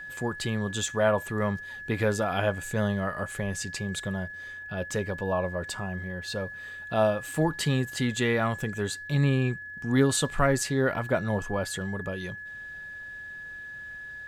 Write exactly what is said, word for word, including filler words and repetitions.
fourteen. We'll just rattle through them because I have a feeling our, our fantasy team's going to uh, take up a lot of our time here. So uh, fourteenth, T J, I don't think there's any real surprise here. I've got Northwestern. What about you?